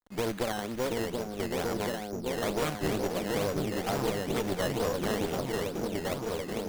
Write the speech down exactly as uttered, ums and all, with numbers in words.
del grande del grande del grande la gente che vuole avere la vita